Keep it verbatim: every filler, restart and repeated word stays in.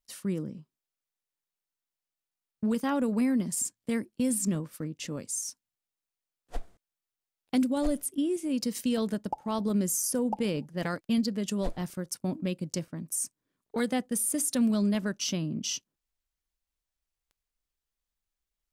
freely. Without awareness, there is no free choice. And while it's easy to feel that the problem is so big that our individual efforts won't make a difference, or that the system will never change,